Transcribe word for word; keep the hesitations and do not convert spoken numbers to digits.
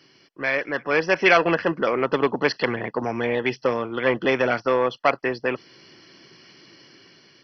¿Me, ¿Me puedes decir algún ejemplo? No te preocupes que me, como me he visto el gameplay de las dos partes del...